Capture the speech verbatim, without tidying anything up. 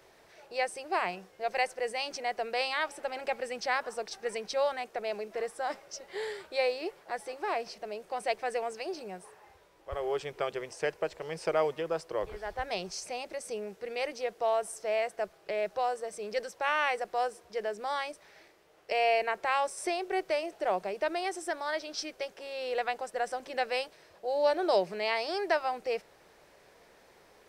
E assim vai. Ele oferece presente, né, também. Ah, você também não quer presentear a pessoa que te presenteou, né, que também é muito interessante. E aí, assim vai. A gente também consegue fazer umas vendinhas. Para hoje, então, dia vinte e sete, praticamente será o dia das trocas. Exatamente. Sempre assim, o primeiro dia pós-festa, é, pós, assim, dia dos pais, após dia das mães, é, Natal, sempre tem troca. E também essa semana a gente tem que levar em consideração que ainda vem o Ano Novo, né? Ainda vão ter